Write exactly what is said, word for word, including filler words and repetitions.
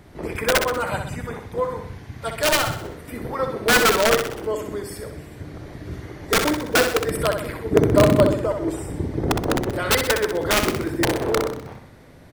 e criar uma narrativa em torno daquela figura do bom herói que nós conhecemos. E é muito bom poder estar aqui com o deputado Batista Russo, que além de advogado do presidente Lula,